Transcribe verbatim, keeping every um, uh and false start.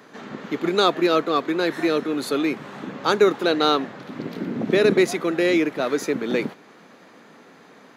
இப்படின்னா அப்படி ஆகட்டும், அப்படின்னா இப்படி ஆகட்டும்னு சொல்லி ஆண்டவரத்தில் நாம் பேரம் பேசிக்கொண்டே இருக்க அவசியம் இல்லை.